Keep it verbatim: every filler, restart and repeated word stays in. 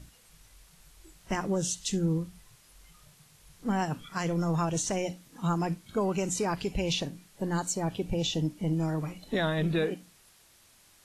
that was to, uh, I don't know how to say it, um, I'd go against the occupation, the Nazi occupation in Norway. Yeah, and uh,